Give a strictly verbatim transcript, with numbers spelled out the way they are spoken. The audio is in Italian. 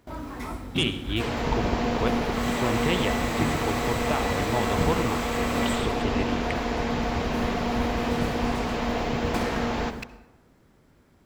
Egli, comunque, di fronte agli altri si comportava in modo formale verso Federica.